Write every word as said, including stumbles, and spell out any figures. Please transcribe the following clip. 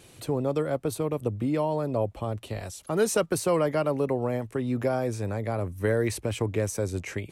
to another episode of the Be All End All podcast. On this episode, I got a little rant for you guys, and I got a very special guest as a treat.